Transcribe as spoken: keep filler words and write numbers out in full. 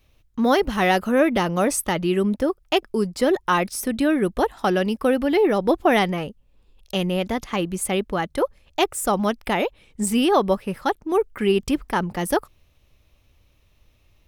মই ভাড়াঘৰৰ ডাঙৰ ষ্টাডি ৰুমটোক এক উজ্জ্বল আৰ্ট ষ্টুডিঅ'ৰ ৰূপত সলনি কৰিবলৈ ৰ'ব পৰা নাই। এনে এটা ঠাই বিচাৰি পোৱাটো এক চমৎকাৰ যিয়ে অৱশেষত মোৰ ক্ৰিয়েটিভ কাম কাজক